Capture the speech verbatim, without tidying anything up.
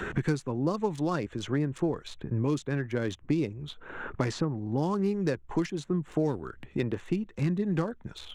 because the love of life is reinforced in most energized beings by some longing that pushes them forward in defeat and in darkness.